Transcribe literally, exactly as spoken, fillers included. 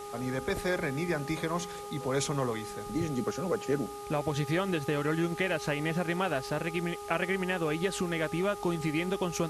Ni de P C R ni de antígenos y por eso no lo hice. La oposición, desde Oriol Junqueras a Inés Arrimadas, ha recriminado ella su negativa, coincidiendo con su